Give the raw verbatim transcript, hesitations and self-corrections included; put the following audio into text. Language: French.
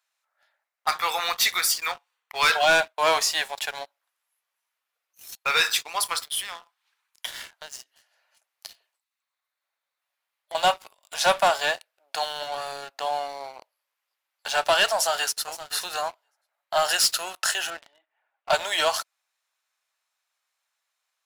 Un peu romantique aussi, non? Pour elle. Ouais, ouais, aussi, éventuellement. Bah vas-y, tu commences, moi je te suis. Hein. Vas-y. On a... J'apparais dans... Euh, dans... J'apparais dans un resto, soudain. Un resto très joli, à New York.